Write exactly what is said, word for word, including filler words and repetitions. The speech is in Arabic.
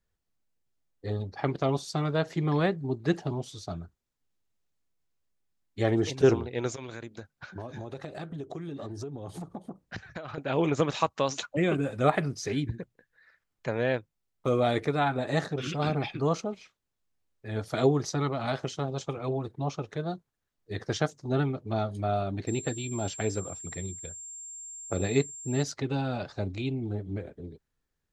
الامتحان بتاع نص سنة ده في مواد مدتها نص سنة، يعني مش ايه النظام ترم. ايه النظام الغريب ده؟ ما هو ما هو ده كان قبل كل الأنظمة. ده اول نظام اتحط اصلا. ايوه، ده ده واحد وتسعين. تمام. فبعد كده على آخر شهر حداشر، آه، في أول سنة بقى آخر شهر حداشر أول اتناشر كده، اكتشفت إن أنا ما ما ميكانيكا دي مش عايز أبقى في ميكانيكا. فلقيت ناس كده خارجين م- م-